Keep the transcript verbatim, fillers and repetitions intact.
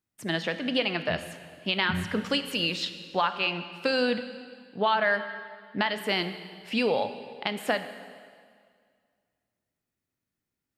minister at the beginning of this. He announced complete siege, blocking food, water, medicine, fuel, and said,